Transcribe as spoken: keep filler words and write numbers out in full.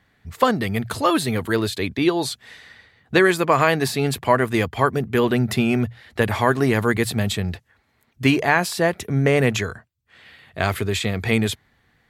funding and closing of real estate deals. There is the behind-the-scenes part of the apartment building team that hardly ever gets mentioned. The asset manager. After the champagne is